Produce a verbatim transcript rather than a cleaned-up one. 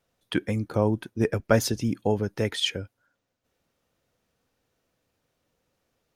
to encode the opacity of a texture.